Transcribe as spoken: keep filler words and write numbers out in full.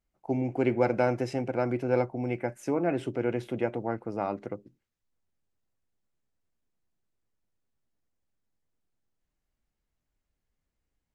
Comunque riguardante sempre l'ambito della comunicazione, alle superiori hai studiato qualcos'altro?